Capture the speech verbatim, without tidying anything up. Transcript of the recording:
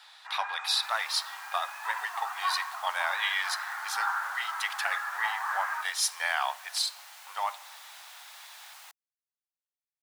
public space. But when we put music on our ears, is that we dictate, we want this now. It's not